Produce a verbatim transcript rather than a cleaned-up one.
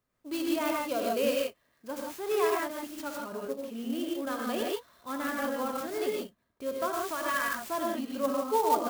विद्यार्थीहरूले जसरी आफ्ना शिक्षकहरूको खिल्ली उडाउँदै अनादर गर्छन् नि त्यो त सरासर विद्रोहको हो त।